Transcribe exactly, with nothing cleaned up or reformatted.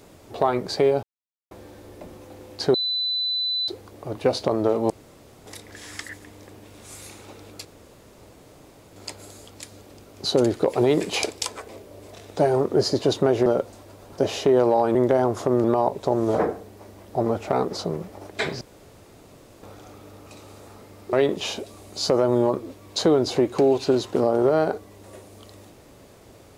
planks here. Two are just under. So we've got an inch down. This is just measuring the, the shear lining down from marked on the on the transom. An inch. So then we want two and three quarters below there.